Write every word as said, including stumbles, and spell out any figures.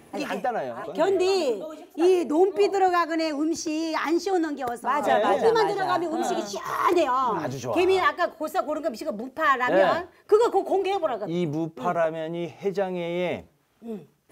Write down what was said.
간단해요. 견디 이 논비 들어가거나 음식 안 시원한 게 어서. 맞아, 맞아. 논비만 맞아. 들어가면 음식이 시원해요. 아주 좋아. 개미 아까 고사 고른 거 음식은 무파라면 네. 그거 그 공개해 보라고. 이 무파라면이 해장에의 음.